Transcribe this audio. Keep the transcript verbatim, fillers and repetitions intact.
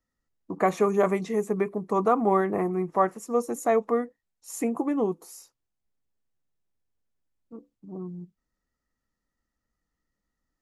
O cachorro já vem te receber com todo amor, né? Não importa se você saiu por cinco minutos. Hum.